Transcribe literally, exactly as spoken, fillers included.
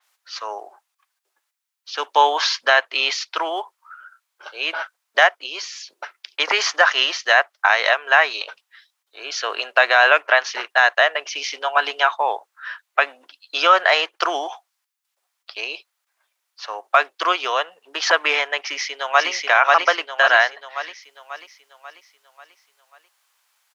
So, suppose that is true. Okay, that is, it is the case that I am lying. Okay, so in Tagalog, translate natin, nagsisinungaling ako. Pag iyon ay true, okay, so pag true yun, ibig sabihin nagsisinungaling ka, kabaligtaran, sinungaling, sinungaling, sinungaling, sinungaling, sinungaling, sinungaling.